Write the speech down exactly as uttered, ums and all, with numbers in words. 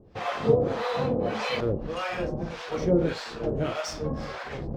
Evet. Hoş geldiniz.